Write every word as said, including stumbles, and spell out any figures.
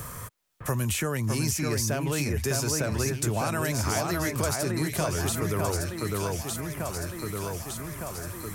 From ensuring From easy ensuring assembly easy and disassembly to disassembly honoring highly requested new colors for the rope.